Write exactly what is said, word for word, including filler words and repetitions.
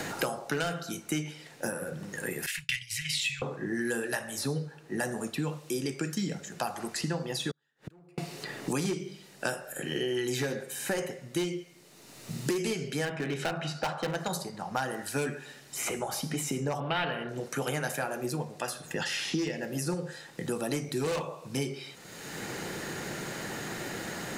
dans plein qui étaient euh, focalisés sur le, la maison, la nourriture et les petits. Je parle de l'Occident, bien sûr. Donc, vous voyez, euh, les jeunes, faites des bébés, bien que les femmes puissent partir maintenant. C'est normal, elles veulent s'émanciper, c'est normal, elles n'ont plus rien à faire à la maison, elles ne vont pas se faire chier à la maison, elles doivent aller dehors, mais